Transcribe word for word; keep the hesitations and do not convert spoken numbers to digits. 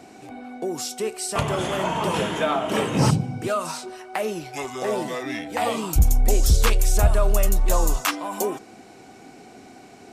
Ooh, sticks out the window, bitch, yeah, ayy, ooh, ayy, ooh, sticks out the window, ooh.